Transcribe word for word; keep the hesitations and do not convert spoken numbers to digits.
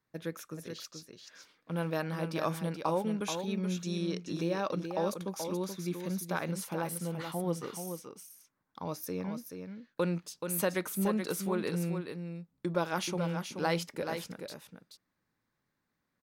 Cedrics Gesicht. Gesicht. Und dann werden halt dann die werden offenen halt die Augen beschrieben, Augen die leer und, leer ausdruckslos wie die Fenster eines verlassenen, verlassenen Hauses, Hauses aussehen. aussehen. Und, und Cedrics Mund Cedrics ist wohl in, ist wohl in Überraschung, Überraschung leicht geöffnet. Leicht geöffnet.